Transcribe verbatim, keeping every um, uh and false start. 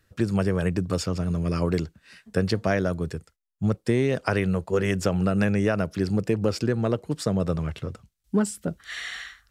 Please माझ्या व्हॅनिटीत बसायला सांग ना, मला आवडेल. त्यांचे पाय लागू होते. मग ते अरे नको रे जमणार नाही, या ना प्लीज. मग ते बसले, मला खूप समाधान वाटलं होतं. मस्त.